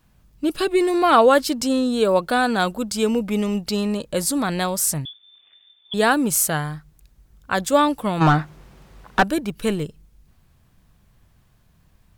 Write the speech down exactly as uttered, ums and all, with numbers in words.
Nipa binom a wɔagye din yie wɔ Ghana agodie mu binom din ne Azuma Nelson, Yamisa, Adwoa Nkrumah, Abedi Pele.